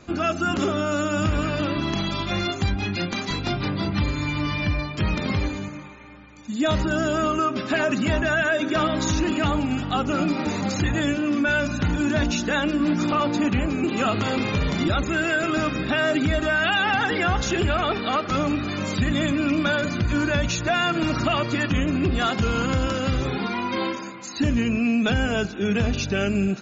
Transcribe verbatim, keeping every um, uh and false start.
Yazılıp her yere yansıyan adın, silinmez yürekten hatirin yadın. Yazılıp her yere yaşayan adım, silinmez yürekten hatirin yadın. Silinmez yürekten